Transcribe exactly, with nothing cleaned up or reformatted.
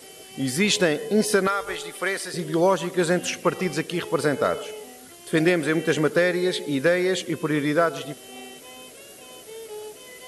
Existem insanáveis diferenças ideológicas entre os partidos aqui representados. Defendemos em muitas matérias, ideias e prioridades diferentes.